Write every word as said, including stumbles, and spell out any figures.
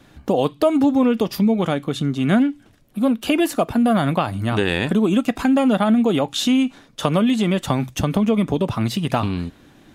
또 어떤 부분을 또 주목을 할 것인지는 이건 케이비에스가 판단하는 거 아니냐. 네. 그리고 이렇게 판단을 하는 거 역시 저널리즘의 전, 전통적인 보도 방식이다. 음.